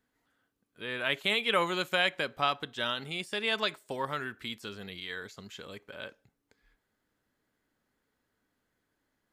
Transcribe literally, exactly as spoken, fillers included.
Dude, I can't get over the fact that Papa John, he said he had like four hundred pizzas in a year or some shit like that.